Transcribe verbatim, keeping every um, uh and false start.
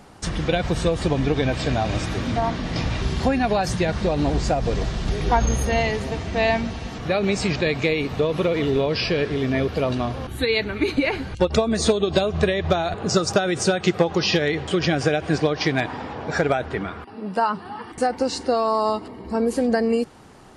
U braku s osobom druge nacionalnosti? Da. Ko je na vlasti aktualno u Saboru? H D Z, S D P. Da li misliš da je gej dobro ili loše ili neutralno? Svejedno mi je. Po tome sudu, da li treba zaustaviti svaki pokušaj suđenja za ratne zločine Hrvatima? Da, zato što pa mislim da ni